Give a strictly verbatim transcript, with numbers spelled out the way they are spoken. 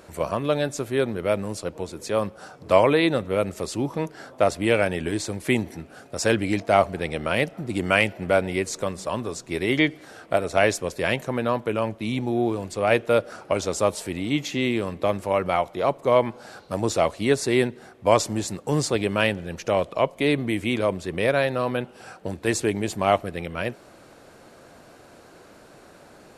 Verhandlungen zu führen. Wir werden unsere Position darlegen und wir werden versuchen, dass wir eine Lösung finden. Dasselbe gilt auch mit den Gemeinden. Die Gemeinden werden jetzt ganz anders geregelt. Das heißt, was die Einkommen anbelangt, die I M U und so weiter, als Ersatz für die I G I und dann vor allem auch die Abgaben. Man muss auch hier sehen, was müssen unsere Gemeinden dem Staat abgeben, wie viel haben sie Mehreinnahmen und deswegen müssen wir auch mit den Gemeinden